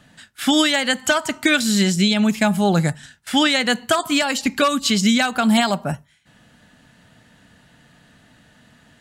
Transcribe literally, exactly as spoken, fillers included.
Voel jij dat dat de cursus is die je moet gaan volgen? Voel jij dat dat de juiste coach is die jou kan helpen?